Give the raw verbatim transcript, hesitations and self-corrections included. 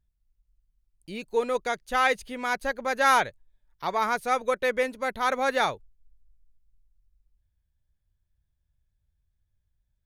ई कोनो कक्षा अछि कि माछक बजार? आब अहाँ सभ गोटे बेंच पर ठाढ़ भऽ जाउ।